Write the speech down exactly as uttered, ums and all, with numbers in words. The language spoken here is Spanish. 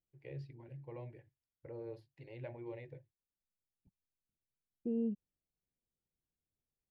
que es igual, es Colombia, pero tiene isla muy bonita. Sí,